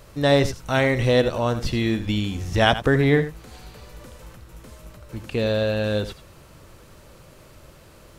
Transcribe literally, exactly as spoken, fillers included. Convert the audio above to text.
nice iron head onto the zapper here, because